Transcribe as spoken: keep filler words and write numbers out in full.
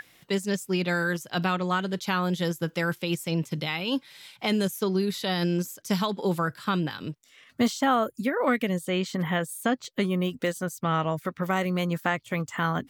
business leaders about a lot of the challenges that they're facing today and the solutions to help overcome them. Michelle, your organization has such a unique business model for providing manufacturing talent